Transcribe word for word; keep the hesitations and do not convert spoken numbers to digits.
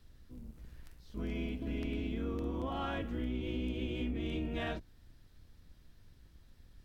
Sweetly you are dreaming as